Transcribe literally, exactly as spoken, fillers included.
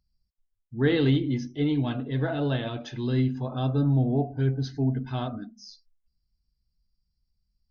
Rarely is anyone ever allowed to leave for other more purposeful departments.